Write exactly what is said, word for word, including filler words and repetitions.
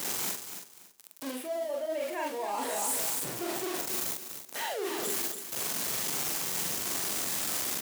你说我都没看过啊。